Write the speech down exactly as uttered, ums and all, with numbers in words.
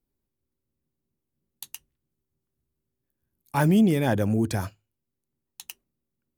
Aminu yana da mota.